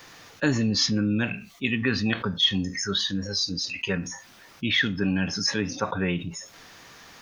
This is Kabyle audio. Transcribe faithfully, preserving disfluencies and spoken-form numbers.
ad nesnemmer irgazen iqeddcen deg tussna tasenselkamt icudden ar tutlayt taqbaylit.